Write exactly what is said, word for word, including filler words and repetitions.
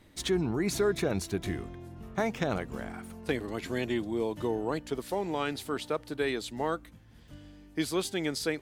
Research Institute. Hank Hanegraaff. Thank you very much, Randy. We'll go right to the phone lines. First up today is Mark. He's listening in Saint